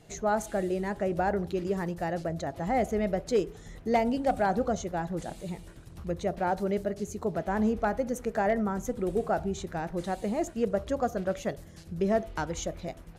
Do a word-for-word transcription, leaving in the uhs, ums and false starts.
विश्वास कर लेना कई बार उनके लिए हानिकारक बन जाता है। ऐसे में बच्चे लैंगिक अपराधों का शिकार हो जाते हैं। बच्चे अपराध होने पर किसी को बता नहीं पाते, जिसके कारण मानसिक रोगों का भी शिकार हो जाते हैं। इसलिए बच्चों का संरक्षण बेहद आवश्यक है।